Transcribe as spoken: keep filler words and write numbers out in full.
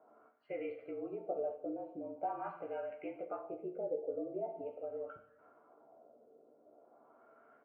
Se distribuye por las zonas montanas de la vertiente pacífica de Colombia y Ecuador.